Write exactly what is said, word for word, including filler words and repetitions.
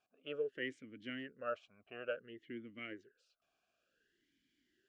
The evil face of a giant Martian peered at me through the visors.